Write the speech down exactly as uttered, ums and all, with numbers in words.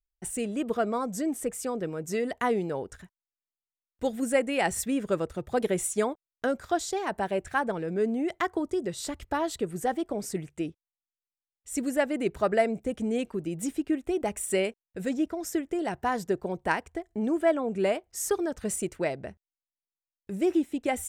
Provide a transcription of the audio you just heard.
passer librement d'une section de module à une autre. Pour vous aider à suivre votre progression, un crochet apparaîtra dans le menu à côté de chaque page que vous avez consultée. Si vous avez des problèmes techniques ou des difficultés d'accès, veuillez consulter la page de contact, nouvel onglet, sur notre site Web. Vérification